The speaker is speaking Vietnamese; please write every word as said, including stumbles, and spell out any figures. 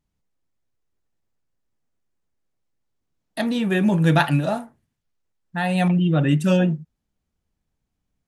Em đi với một người bạn nữa. Hai anh em đi vào đấy chơi.